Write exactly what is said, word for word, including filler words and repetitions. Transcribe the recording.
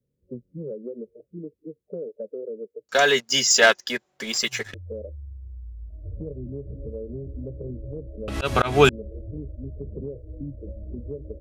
Кали десятки, тысячи. Добровольно.